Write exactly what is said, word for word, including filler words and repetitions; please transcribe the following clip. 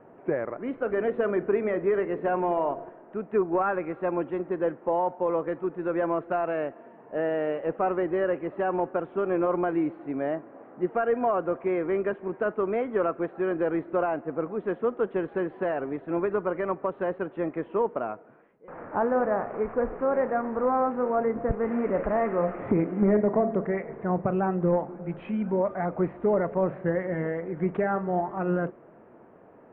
terra. Visto che noi siamo i primi a dire che siamo tutti uguali, che siamo gente del popolo, che tutti dobbiamo stare eh, e far vedere che siamo persone normalissime, di fare in modo che venga sfruttato meglio la questione del ristorante, per cui se sotto c'è il self-service non vedo perché non possa esserci anche sopra. Allora, il questore D'Ambroso vuole intervenire, prego. Sì, mi rendo conto che stiamo parlando di cibo e a quest'ora forse eh, il richiamo al